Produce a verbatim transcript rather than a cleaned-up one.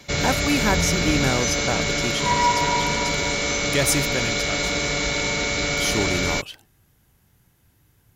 Have we had some emails about the t-shirts especially? Guess he's been in touch with you. Surely not.